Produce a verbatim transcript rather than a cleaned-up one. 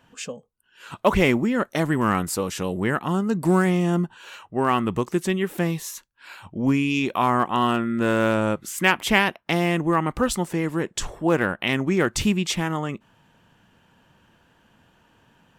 social? Okay, we are everywhere on social. We're on the gram. We're on the book that's in your face. We are on the Snapchat, and we're on my personal favorite, Twitter. And we are T V channeling